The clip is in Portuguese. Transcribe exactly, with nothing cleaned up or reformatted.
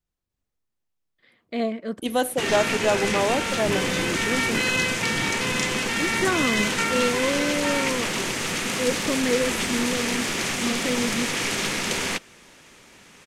É, eu E você gosta de alguma outra além de Disney? Então, eu eu tô meio assim, eu não, não tenho visto